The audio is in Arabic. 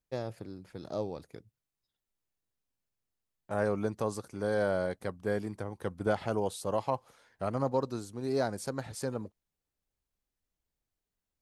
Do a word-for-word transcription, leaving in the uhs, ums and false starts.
في ال... في الاول كده. ايوه، اللي انت قصدك اللي هي كبدايه، اللي انت فاهم كانت بدايه حلوه الصراحه. يعني انا برضه زميلي ايه، يعني سامح حسين لما